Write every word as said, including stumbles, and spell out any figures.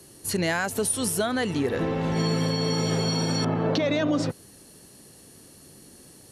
Cineasta Suzana Lira. Queremos